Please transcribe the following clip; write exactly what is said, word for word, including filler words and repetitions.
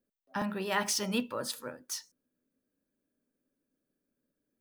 Angry Action Nipples fruit.